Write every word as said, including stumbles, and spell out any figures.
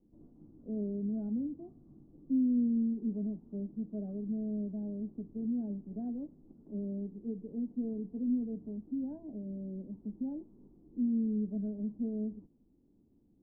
eh, nuevamente. Y, y bueno, pues por haberme dado este premio al jurado. Eh, es el premio de poesía eh, especial y bueno, ese